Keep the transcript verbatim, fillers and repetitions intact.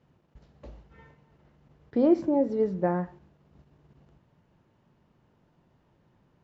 песня звезда